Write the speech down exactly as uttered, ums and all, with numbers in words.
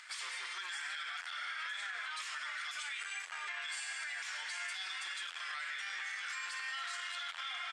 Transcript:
So for ladies and gentlemen, I got a pleasure of touring the country with this most talented gentleman right here, ladies and gentlemen, Mister Marshall Tucker.